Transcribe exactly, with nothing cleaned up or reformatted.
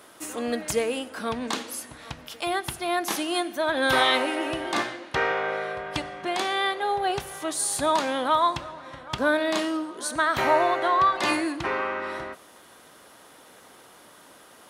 When the day comes, can't stand seeing the light. You've been away for so long, gonna lose my hold on you.